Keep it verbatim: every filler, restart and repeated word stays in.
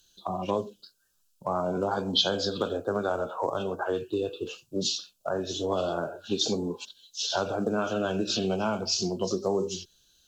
أعراض، والواحد مش عايز يفضل يعتمد على الحقن والحاجات ديّة والحبوب، عايز اللي هو جسمه ساعات باحب إن أنا أعتمد على جسم المناعة بس الموضوع بيطوّل.